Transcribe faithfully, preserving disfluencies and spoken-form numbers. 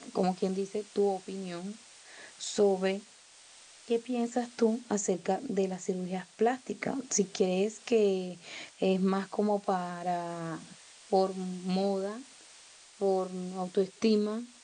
como quien dice, tu opinión sobre qué piensas tú acerca de las cirugías plásticas. Si crees que es más como para, por moda, por autoestima,